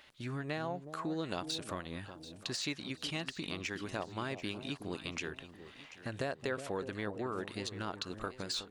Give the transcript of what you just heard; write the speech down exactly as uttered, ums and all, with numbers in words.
You are now cool enough, Sophronia, to see that you can't be injured without my being equally injured, and that therefore the mere word is not to the purpose.